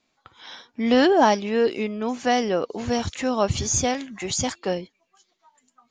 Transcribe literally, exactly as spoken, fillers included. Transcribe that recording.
Le a lieu une nouvelle ouverture officielle du cercueil.